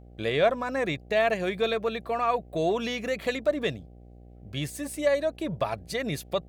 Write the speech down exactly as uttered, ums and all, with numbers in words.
ପ୍ଲେୟରମାନେ retire ହେଇଗଲେ ବୋଲି କ'ଣ ଆଉ କୋଉ ଲିଗ୍‌ରେ ଖେଳିପାରିବେନି? ବି.ସି.ସି.ଆଇ.ର କି ବାଜେ ନିଷ୍ପତ୍ତି!